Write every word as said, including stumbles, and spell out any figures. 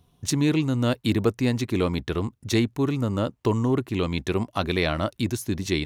അജ്മീറിൽ നിന്ന് ഇരുപത്തിയഞ്ച് കിലോമീറ്ററും ജയ്പൂരിൽ നിന്ന് തൊണ്ണൂറ് കിലോമീറ്ററും അകലെയാണ് ഇത് സ്ഥിതി ചെയ്യുന്നത്.